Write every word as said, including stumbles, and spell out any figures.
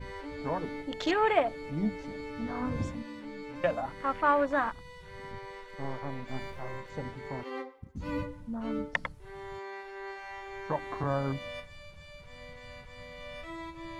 Got it. You killed it? Beautiful. Nice. Get that? How far was that? Oh, um, uh, seventy-five. Nice. Drop crow.